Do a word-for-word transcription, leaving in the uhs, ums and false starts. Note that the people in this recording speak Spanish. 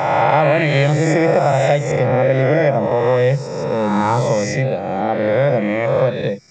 Ah, bueno, yo no sé si viste Parasite, que es una película que tampoco es, eh, sólida, es una película también es fuerte.